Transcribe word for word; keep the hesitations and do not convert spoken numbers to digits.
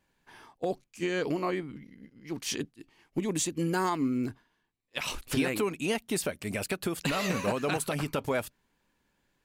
Och eh, hon har ju gjort sitt, hon gjorde sitt namn. Ja, heter hon Ekis verkligen? Ganska tufft namn då. De måste ha hittat på efter.